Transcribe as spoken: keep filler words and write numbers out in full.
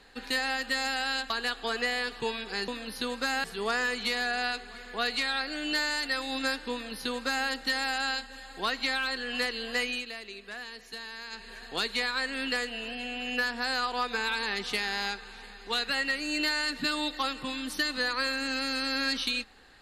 خلقناكم أزواجا وجعلنا نومكم سباتا وجعلنا الليل لباسا وجعلنا النهار معاشا وبنينا فوقكم سبعا شدادا